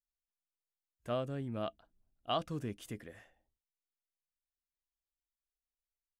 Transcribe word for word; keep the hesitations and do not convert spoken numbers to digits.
ただいま、後で来てくれ。